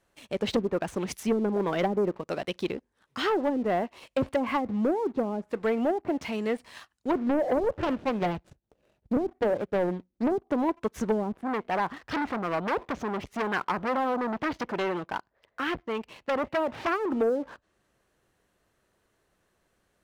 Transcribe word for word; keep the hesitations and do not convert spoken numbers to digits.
えっと、人々がその必要なものを得られることができる。I wonder if they had more jars to bring more containers, would more oil come from that? もっと、えっと、もっともっと壺を集めたら、神様はもっとその必要な油を満たしてくれるのか。I think that if they had found more